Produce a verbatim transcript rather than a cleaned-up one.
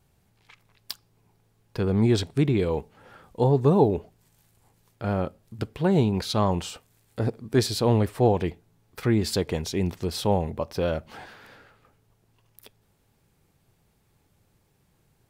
to the music video, although uh, the playing sounds, uh, this is only forty-three seconds into the song, but uh,